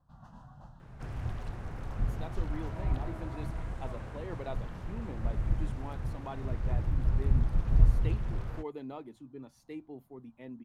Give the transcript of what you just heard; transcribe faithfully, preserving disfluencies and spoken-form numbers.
That's a real thing, not even just as a player, but as a human. Like, you just want somebody like that who's been a staple for the Nuggets, who's been a staple for the N B